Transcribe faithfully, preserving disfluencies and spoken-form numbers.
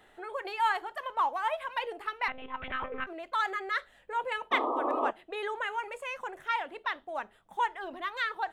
นู้นคนนี้เอ่ยเขาจะมาบอกว่าเอ้ยทำไมถึงทำแบบนี้ทำไมทำแบบนี้ตอนนั้นนะโรงพยาบาลปั่นป่วนไปหมดบีรู้ไหมว่าไม่ใช่คนไข้หรอกที่ปั่นป่วนคนอื่นพนักงานคน